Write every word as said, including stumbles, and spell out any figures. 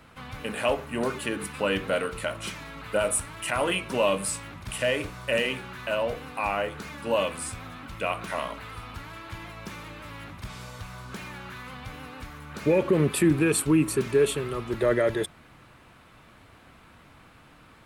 and help your kids play better catch. That's Kali Gloves, K A L I gloves dot com. Welcome to this week's edition of the Dugout District.